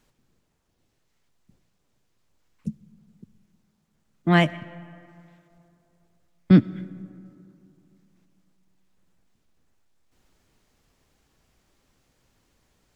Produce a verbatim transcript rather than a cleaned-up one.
Ouais. Mm.